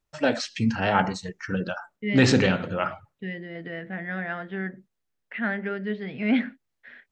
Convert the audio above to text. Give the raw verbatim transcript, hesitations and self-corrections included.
Netflix 平台啊这些之类的，类对似这样的，对吧？对对对，反正然后就是看了之后，就是因为